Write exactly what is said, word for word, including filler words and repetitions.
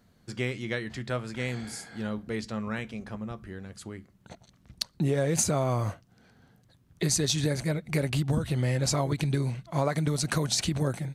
Game, you got your two toughest games, you know, based on ranking coming up here next week. Yeah, it's uh, it's that you just gotta gotta keep working, man. That's all we can do. All I can do as a coach is keep working.